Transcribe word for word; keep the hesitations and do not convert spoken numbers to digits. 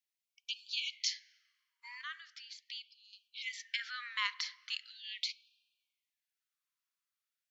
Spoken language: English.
And yet, none of these people has ever met the old